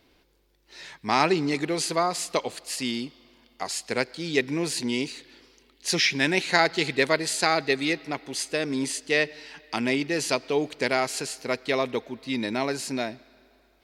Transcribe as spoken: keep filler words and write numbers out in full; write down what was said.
Má-li někdo z vás sto ovcí a ztratí jednu z nich, což nenechá těch devadesát devět na pustém místě a nejde za tou, která se ztratila, dokud ji nenalezne?